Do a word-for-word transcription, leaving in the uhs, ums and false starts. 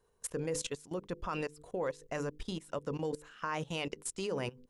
The mistress looked upon this course as a piece of the most high-handed stealing.